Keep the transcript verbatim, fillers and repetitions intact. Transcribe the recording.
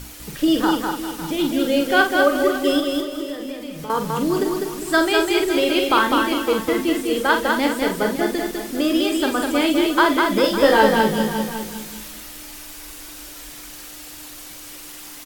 जे eureka code के बावजूद समय सिर मेरे पानी के फिल्टर की सेवा करने से संबंधित मेरी समस्याएं ही हल नहीं करा रही।